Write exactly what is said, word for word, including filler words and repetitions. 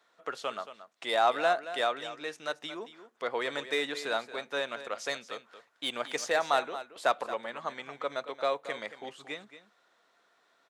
persona que habla que habla inglés nativo, pues obviamente ellos se dan cuenta de nuestro acento, y no es que sea malo, o sea, por lo menos a mí nunca me ha tocado que me juzguen